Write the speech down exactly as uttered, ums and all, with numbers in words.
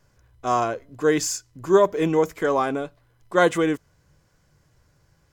Uh, Grace grew up in North Carolina, graduated